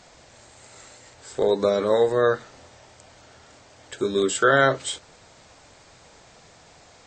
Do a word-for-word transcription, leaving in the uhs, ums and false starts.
Fold that over, two loose wraps,